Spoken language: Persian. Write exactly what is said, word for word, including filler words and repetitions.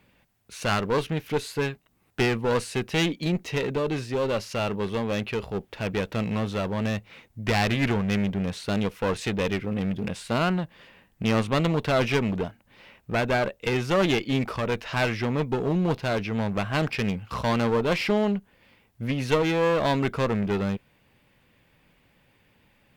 سرباز میفرسته. به واسطه این تعداد زیاد از سربازان و اینکه خب طبیعتا اونا زبان دری رو نمیدونستن یا فارسی دری رو نمیدونستن، نیازمند مترجم بودن و در ازای این کار ترجمه به اون مترجمان و همچنین خانوادهشون ویزای آمریکا رو میدادن.